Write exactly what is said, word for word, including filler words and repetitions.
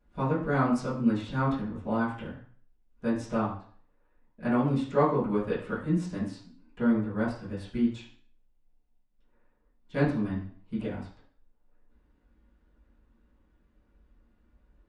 Father Brown suddenly shouted with laughter, then stopped, and only struggled with it for instants during the rest of his speech. "Gentlemen," he gasped,